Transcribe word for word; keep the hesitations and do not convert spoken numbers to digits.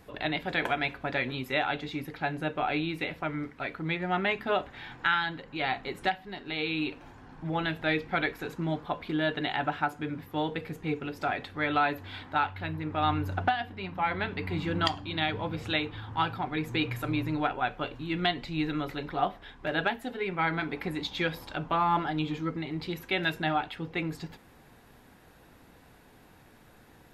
And if I don't wear makeup, I don't use it. I just use a cleanser, but I use it if I'm like removing my makeup. And yeah, it's definitely one of those products that's more popular than it ever has been before, because people have started to realize that cleansing balms are better for the environment, because you're not, you know, obviously I can't really speak because I'm using a wet wipe, but you're meant to use a muslin cloth, but they're better for the environment because it's just a balm and you're just rubbing it into your skin. There's no actual things to th